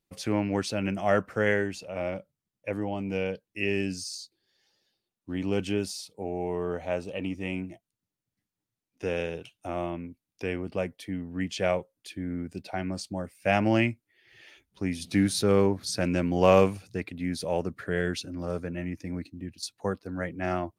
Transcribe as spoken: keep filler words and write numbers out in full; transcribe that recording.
to them. We're sending our prayers. Uh, everyone that is religious or has anything that um, they would like to reach out to the Timeless Morph family, please do so. Send them love. They could use all the prayers and love and anything we can do to support them right now.